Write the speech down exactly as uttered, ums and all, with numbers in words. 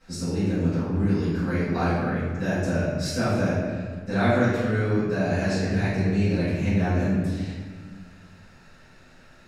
is to leave them with a really great library that uh, stuff that that I've read through that has impacted me that I can hand down. And